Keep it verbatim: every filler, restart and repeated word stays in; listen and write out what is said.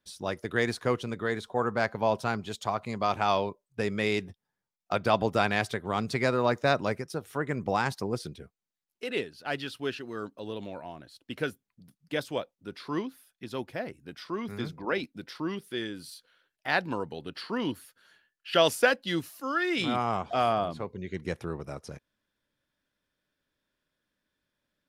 like the greatest coach and the greatest quarterback of all time, just talking about how they made a double dynastic run together like that. Like, it's a friggin' blast to listen to. It is. I just wish it were a little more honest, because guess what? The truth is okay. The truth mm-hmm. is great. The truth is admirable. The truth shall set you free. Oh, um, I was hoping you could get through without saying.